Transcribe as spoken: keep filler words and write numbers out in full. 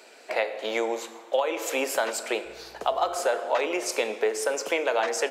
है use oil free sunscreen. अब अक्सर ऑयली स्किन पे सनस्क्रीन लगाने से